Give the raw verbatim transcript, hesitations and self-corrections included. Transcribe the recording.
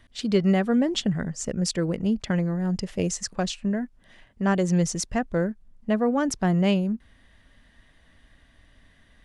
"She didn't ever mention her," said Mister Whitney, turning around to face his questioner. "Not as Missus Pepper. Never once by name."